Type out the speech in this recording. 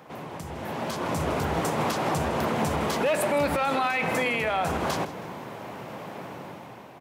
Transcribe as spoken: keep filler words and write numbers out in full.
This booth, unlike the uh,